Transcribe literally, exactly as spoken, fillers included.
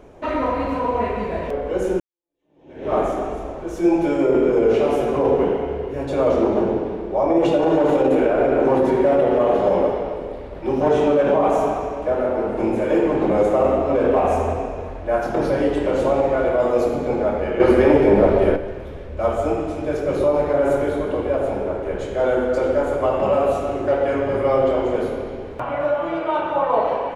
Sunt uh, șase locuri, e același lucru. Oamenii ăștia nu vor să înțeleagă că vor strica total zona. Nu vor și nu le pasă. Chiar dacă înțeleg lucrul ăsta, nu le pasă. Le-ați spus aici persoane care v-ați născut în cartier. Eu ați venit în cartier. Dar sunt, sunteți persoane care ați crescut o viață în cartier și care încercați să vă apărați în cartierul pe Vlad Ceaușescu.